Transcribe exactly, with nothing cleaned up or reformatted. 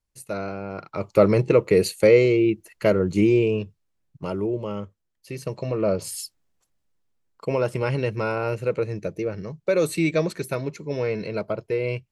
Está actualmente lo que es Fate, Karol G, Maluma. Sí, son como las, como las imágenes más representativas, ¿no? Pero sí, digamos que está mucho como en, en la parte